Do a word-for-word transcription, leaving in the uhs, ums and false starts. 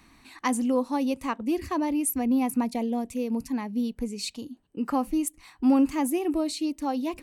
از لوح‌های تقدیر خبری است و نی از مجلات متنوع پزشکی. کافی است منتظر باشید تا یک